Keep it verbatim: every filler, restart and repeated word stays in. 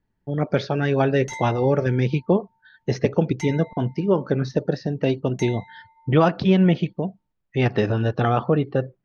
una persona igual de Ecuador, de México, esté compitiendo contigo, aunque no esté presente ahí contigo. Yo aquí en México, fíjate, donde trabajo ahorita,